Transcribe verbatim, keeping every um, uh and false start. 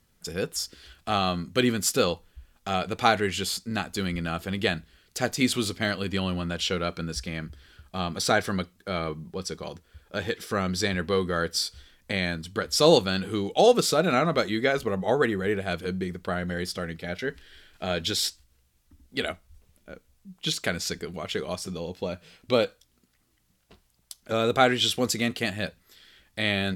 hits. Um, but even still, uh, the Padres just not doing enough. And again, Tatis was apparently the only one that showed up in this game, um, aside from a uh, what's it called, a hit from Xander Bogaerts and Brett Sullivan, who all of a sudden, I don't know about you guys, but I'm already ready to have him being the primary starting catcher. Uh, just you know, uh, just kind of sick of watching Austin Nola play. But uh, the Padres just once again can't hit. And